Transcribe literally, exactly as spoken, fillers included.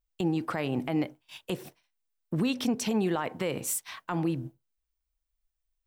in Ukraine. And if we continue like this and we